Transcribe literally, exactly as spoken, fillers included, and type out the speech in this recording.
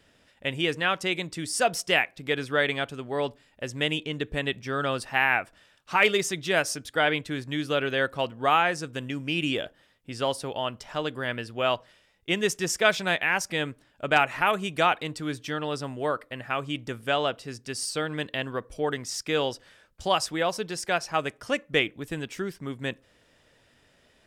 And he has now taken to Substack to get his writing out to the world, as many independent journos have. Highly suggest subscribing to his newsletter there called Rise of the New Media. He's also on Telegram as well. In this discussion, I ask him about how he got into his journalism work and how he developed his discernment and reporting skills. Plus, we also discuss how the clickbait within the truth movement